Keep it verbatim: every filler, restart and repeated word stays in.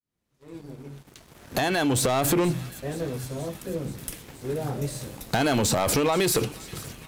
أنا مسافر أنا مسافر إلى مصر أنا مسافر إلى مصر